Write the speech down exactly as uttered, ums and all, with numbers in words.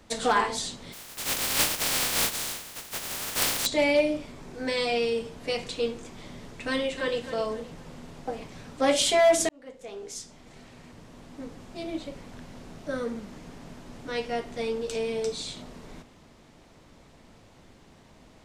class. Thursday, May fifteenth, twenty twenty-four. Oh yeah. Let's share some good things. Um, my good thing is